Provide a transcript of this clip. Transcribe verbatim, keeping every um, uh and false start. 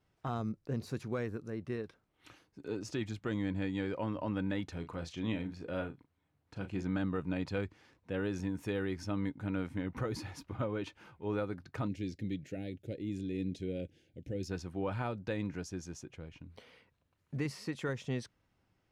um, in such a way that they did. Uh, Steve, just bring you in here, you know, on, on the NATO question, you know, uh, Turkey is a member of NATO. There is, in theory, some kind of you know, process by which all the other countries can be dragged quite easily into a, a process of war. How dangerous is this situation? This situation is